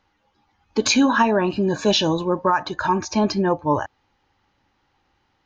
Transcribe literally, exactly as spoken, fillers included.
The two high-ranking officials were brought to Constantinople.